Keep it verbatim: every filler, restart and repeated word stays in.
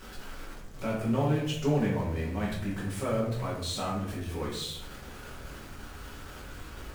that the knowledge dawning on me might be confirmed by the sound of his voice.